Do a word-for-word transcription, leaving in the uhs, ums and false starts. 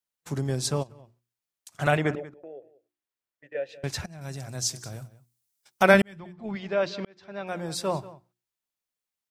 부르면서 하나님의 높고 위대하심을 찬양하지 않았을까요? 하나님의 높고 위대하심을 찬양하면서